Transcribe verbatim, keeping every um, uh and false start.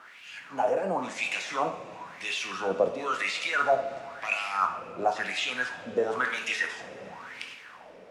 una gran unificación de sus partidos de izquierda para las elecciones de dos mil veintiséis.